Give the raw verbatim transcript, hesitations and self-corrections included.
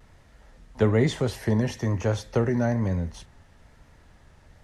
The race was finished in just thirty-nine minutes.